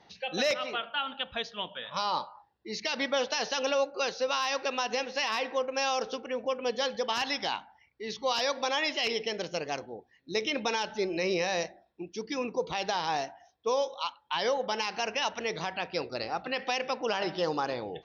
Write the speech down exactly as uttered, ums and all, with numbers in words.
लेकिन पड़ता है उनके फैसलों पे। हाँ, इसका भी व्यवस्था है। संघ लोक सेवा आयोग के माध्यम से हाई कोर्ट में और सुप्रीम कोर्ट में जल्द बहाली का इसको आयोग बनानी चाहिए केंद्र सरकार को, लेकिन बनाती नहीं है, चूंकि उनको फायदा है। तो आयोग बना करके अपने घाटा क्यों करें, अपने पैर पर कुल्हाड़ी क्यों मारे वो।